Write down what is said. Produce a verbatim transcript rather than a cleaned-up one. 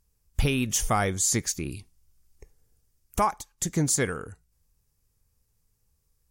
Page five sixty. Thought to consider.